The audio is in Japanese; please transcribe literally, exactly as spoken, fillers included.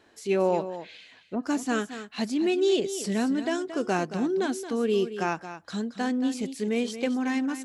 ですよ。若さん、はじめにスラムダンクがどんなストーリーか簡単に説明してもらえます